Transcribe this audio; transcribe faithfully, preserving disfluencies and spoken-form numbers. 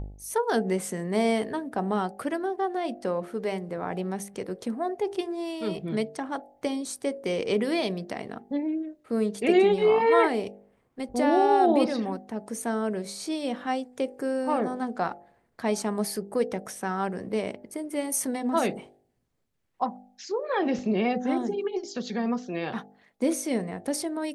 そうですね。なんかまあ、車がないと不便ではありますけど、基本的にうんうん。めっちゃ発展してて、エルエー みたいな雰囲気えー、的には。はい。えーめっちゃビおー、ルもたくさんあるし、ハイテクはい、のなんか会社もすっごいたくさんあるんで、全然住めまはい。すね。あ、そうなんですね。全はい。然イメージと違いますね。あ、ですよね。私も